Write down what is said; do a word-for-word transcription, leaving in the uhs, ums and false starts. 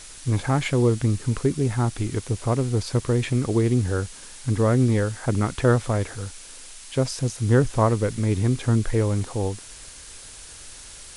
Natasha would have been completely happy if the thought of the separation awaiting her and drawing near had not terrified her, just as the mere thought of it made him turn pale and cold.